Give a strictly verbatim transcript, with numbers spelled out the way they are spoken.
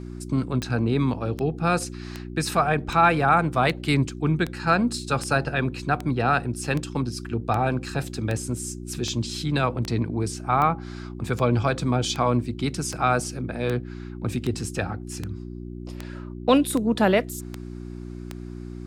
Unternehmen Europas, bis vor ein paar Jahren weitgehend unbekannt, doch seit einem knappen Jahr im Zentrum des globalen Kräftemessens zwischen China und den U S A. Und wir wollen heute mal schauen, wie geht es A S M L und wie geht es der Aktie. Und zu guter Letzt